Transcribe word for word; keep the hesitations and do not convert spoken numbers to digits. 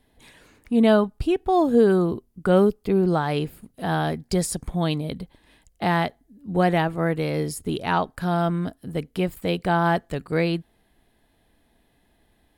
You know, people who go through life uh, disappointed at whatever it is, the outcome, the gift they got, the grade,